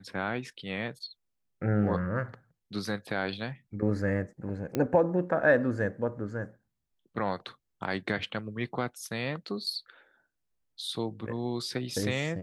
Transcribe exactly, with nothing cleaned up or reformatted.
reais, quinhentos, ou Não, duzentos reais, né? duzentos, duzentos. Não, pode botar, é, duzentos, bota duzentos. Pronto. Aí gastamos mil e quatrocentos, sobrou seiscentos.